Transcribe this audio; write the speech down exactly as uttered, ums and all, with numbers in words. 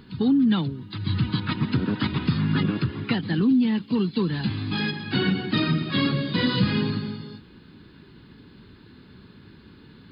punt nou. Catalunya Cultura.